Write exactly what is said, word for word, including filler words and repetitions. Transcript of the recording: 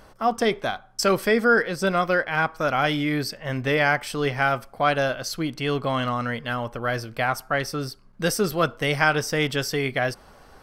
I'll take that. So Favor is another app that I use, and they actually have quite a, a sweet deal going on right now with the rise of gas prices. This is what they had to say, just so you guys